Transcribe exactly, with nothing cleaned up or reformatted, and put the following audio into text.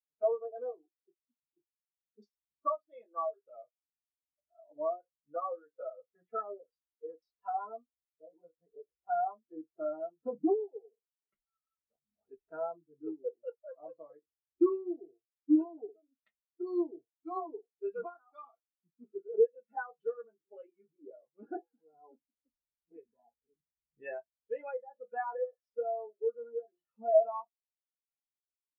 So I was like, I know. Stop saying Naruto. Uh, what? Naruto. Control it. It's time. It's time. It's time to duel. It's time to duel. I'm sorry. Duel. Duel. Duel. Duel. This is, this is how Germans play Yu-Gi-Oh! Well, yeah. But anyway, that's about it. So we're going to head off